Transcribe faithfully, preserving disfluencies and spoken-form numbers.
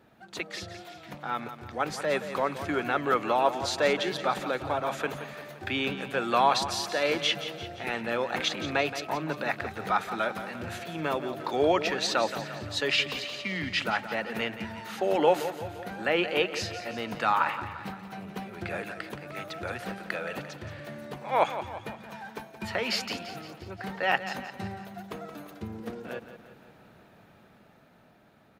ticks. Um, once they've gone through a number of larval stages, buffalo quite often being the last stage, and they will actually mate on the back of the buffalo, and the female will gorge herself so she's huge like that, and then fall off, lay eggs, and then die. Here we go, look, they're going to both have a go at it. Oh, tasty, look at that.